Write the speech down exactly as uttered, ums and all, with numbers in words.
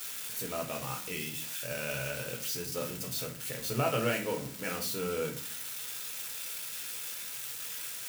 till laddarna i eh, precis där utanför Circle K. Så laddar du en gång medan du